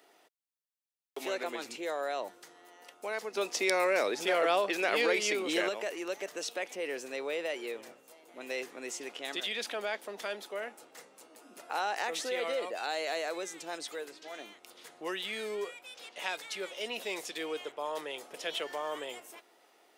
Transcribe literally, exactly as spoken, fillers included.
I feel like I'm on T R L. What happens on T R L? Isn't T R L? That a, isn't that you, a racing you, channel? You look at you look at the spectators and they wave at you when they when they see the camera. Did you just come back from Times Square? Uh, actually, I did. I, I I was in Times Square this morning. Were you have? Do you have anything to do with the bombing, potential bombing?